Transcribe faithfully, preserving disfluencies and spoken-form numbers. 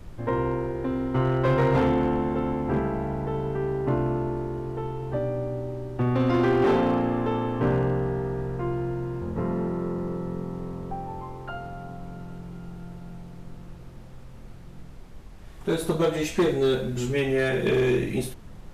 To jest to bardziej śpiewne brzmienie instrumentu.